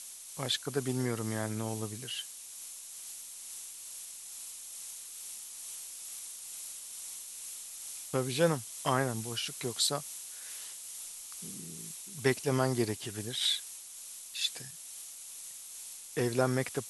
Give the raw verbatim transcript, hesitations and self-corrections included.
Başka da bilmiyorum yani ne olabilir. Tabii canım. Aynen, boşluk yoksa beklemen gerekebilir. İşte evlenmek de